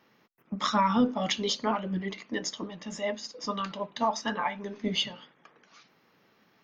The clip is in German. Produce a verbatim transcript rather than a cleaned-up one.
Brahe baute nicht nur alle benötigten Instrumente selbst, sondern druckte auch seine eigenen Bücher.